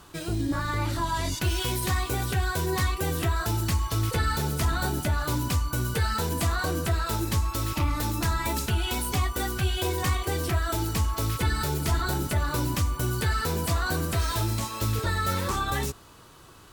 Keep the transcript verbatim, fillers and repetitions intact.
My heart beats like a drum, like a drum. Dum, dum, dum, dum, dum, dum. And my feet step the beat like a drum. Dum, dum, dum, dum, dum, dum. My heart